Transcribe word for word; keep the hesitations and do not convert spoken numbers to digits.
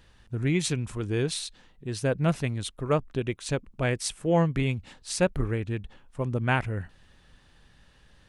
The reason for this is that nothing is corrupted except by its form being separated from the matter.